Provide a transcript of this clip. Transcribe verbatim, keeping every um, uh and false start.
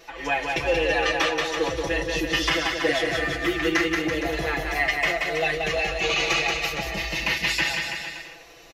Wax, put it out, never stop, bet you just got that. Leave a nigga with a hot hat, like that.